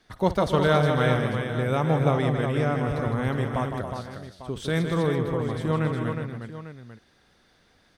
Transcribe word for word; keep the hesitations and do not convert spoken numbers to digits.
Las costas soleadas de Miami, le damos la bienvenida a nuestro Miami Podcast, su centro de información en el